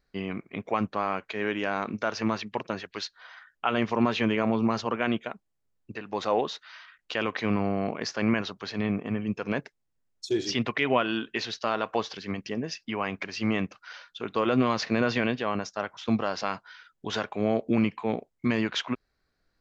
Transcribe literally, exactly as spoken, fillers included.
eh, en cuanto a que debería darse más importancia, pues, a la información, digamos, más orgánica del voz a voz, que a lo que uno está inmerso, pues, en, en en el Internet. Sí, sí. Siento que igual eso está a la postre, si me entiendes, y va en crecimiento. Sobre todo las nuevas generaciones ya van a estar acostumbradas a usar como único medio exclusivo